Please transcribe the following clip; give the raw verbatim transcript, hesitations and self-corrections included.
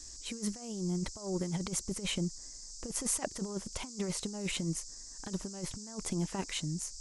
She was vain and bold in her disposition, but susceptible of the tenderest emotions and of the most melting affections.